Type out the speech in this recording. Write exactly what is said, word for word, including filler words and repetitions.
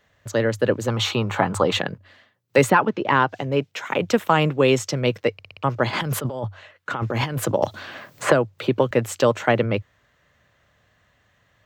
translators that it was a machine translation. They sat with the app and they tried to find ways to make the incomprehensible comprehensible so people could still try to make